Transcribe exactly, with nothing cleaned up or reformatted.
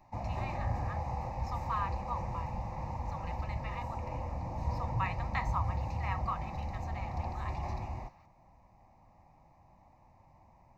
ที่ให้หาโซฟาที่บอกไปส่งเรฟเฟอเรนซ์ไปให้หมดแล้วส่งไปตั้งแต่สองอาทิตย์ที่แล้วก่อนให้มีนักแสดงในเมื่ออาทิตย์ที่แล้ว